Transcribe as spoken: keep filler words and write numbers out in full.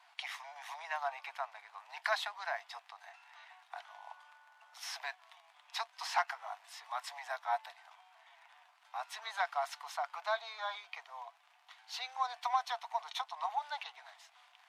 踏みながら行けたんだけど、にかしょぐらいちょっとね、あの滑っちょっと坂があるんですよ、松見坂あたりの。松見坂あそこさ、下りがいいけど信号で止まっちゃうと今度ちょっと登んなきゃいけないんです。